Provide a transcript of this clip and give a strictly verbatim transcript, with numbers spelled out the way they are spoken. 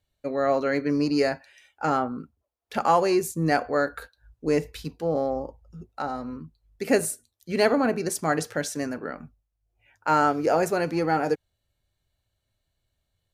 the world or even media, um, to always network with people, um, because you never want to be the smartest person in the room. Um, you always want to be around other